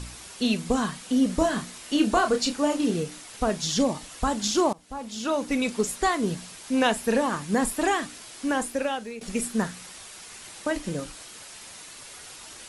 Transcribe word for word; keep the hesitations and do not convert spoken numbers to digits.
Иба, иба, и бабочек ловили. Поджо, поджо, под желтыми кустами. Насра, насра, нас радует весна. Фольклор.